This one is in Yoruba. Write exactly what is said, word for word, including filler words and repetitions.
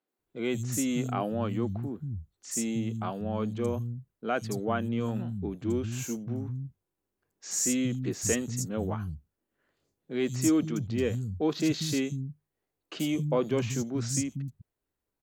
retí àwọn yòókù ti àwọn ọjọ́ láti wà ní ọ̀run òjò ṣubú sí pẹ̀sẹ́ǹtì mẹ́wàá. Retí òjò díẹ̀, ó ṣeé ṣe kí ọjọ́ ṣubú sí